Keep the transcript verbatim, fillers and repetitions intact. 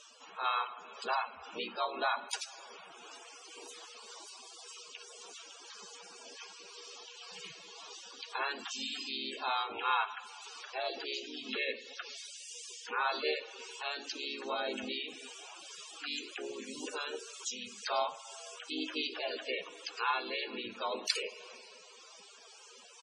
à, làมีcâu là an chi a nga l e e le nga le an chi y ni e o u n chi ko e e l t nga le mi câu te